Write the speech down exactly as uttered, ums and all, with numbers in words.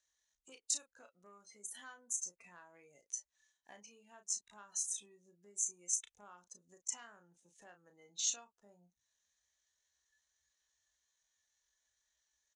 It took up both his hands to carry it, and he had to pass through the busiest part of the town for feminine shopping.